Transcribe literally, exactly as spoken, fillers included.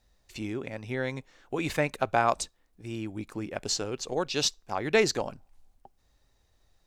you and hearing what you think about the weekly episodes or just how your day's going.